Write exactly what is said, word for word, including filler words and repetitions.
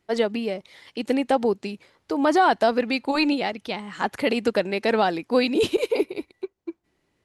जब भी है, इतनी तब होती तो मजा आता। फिर भी कोई नहीं यार, क्या है, हाथ खड़ी तो करने, करवा ली, कोई नहीं।